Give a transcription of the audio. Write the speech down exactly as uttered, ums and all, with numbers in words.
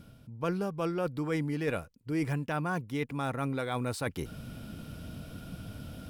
बल्ल बल्ल दुवै मिलेर दुई घन्टामा गेटमा रङ लगाउन सके।